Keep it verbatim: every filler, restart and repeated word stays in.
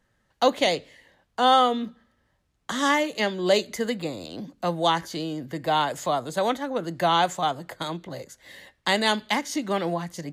Okay. Um, I am late to the game of watching The Godfather. So I want to talk about The Godfather complex. And I'm actually going to watch it